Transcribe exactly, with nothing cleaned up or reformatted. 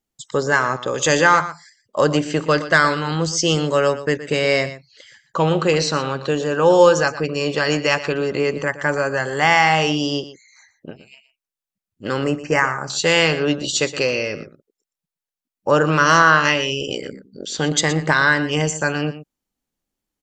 sposato, cioè già ho difficoltà a un uomo singolo perché comunque io sono molto gelosa, quindi già l'idea che lui rientri a casa da lei mm, non mi piace. Lui dice che ormai sono cent'anni che stanno